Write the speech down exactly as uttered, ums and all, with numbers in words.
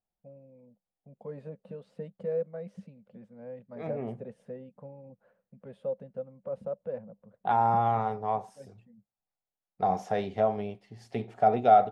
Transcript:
com, com coisa que eu sei que é mais simples, né? Mas já me Uhum. estressei com o pessoal tentando me passar a perna, porque sempre Ah, faz nossa. certinho. Nossa, aí realmente você tem que ficar ligado.